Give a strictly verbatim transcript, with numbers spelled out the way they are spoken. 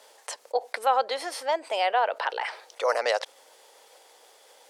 Och vad har du för förväntningar idag då, Palle? Jo, nej, men jag